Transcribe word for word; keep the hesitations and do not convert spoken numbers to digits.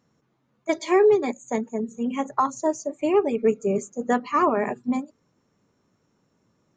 Determinate sentencing has also severely reduced the power of many.